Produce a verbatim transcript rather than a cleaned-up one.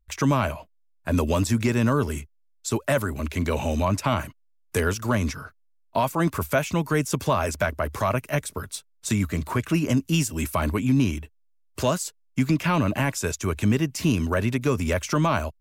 extra mile, and the ones who get in early so everyone can go home on time. There's Grainger, offering professional-grade supplies backed by product experts so you can quickly and easily find what you need. Plus, you can count on access to a committed team ready to go the extra mile